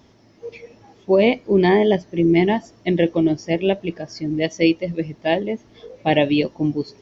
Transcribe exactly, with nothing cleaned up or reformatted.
Fue una de las primeras en reconocer la aplicación de aceites vegetales para biocombustión.